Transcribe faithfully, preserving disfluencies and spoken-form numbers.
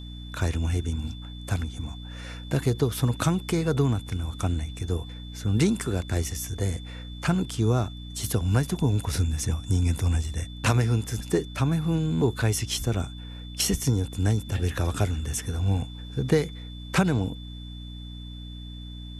カエルもヘビもタヌキも。だけどその関係がどうなってるのか分かんないけど、そのリンクが大切で、タヌキは実は同じところをうんこするんですよ、人間と同じで。タメフンって言って、タメフンを解析したら季節によって何食べるか分かるんですけども、で種も